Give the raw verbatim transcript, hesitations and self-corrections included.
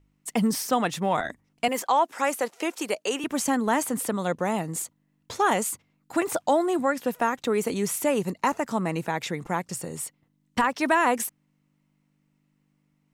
and so much more. And is all priced at fifty to eighty percent less than similar brands. Plus, Quince only works with factories that use safe and ethical manufacturing practices. Pack your bags